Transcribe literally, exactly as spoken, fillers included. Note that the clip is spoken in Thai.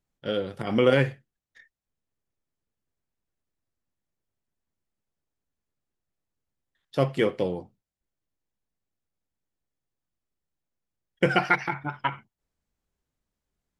เออถามมาเลยชอบเกียวโต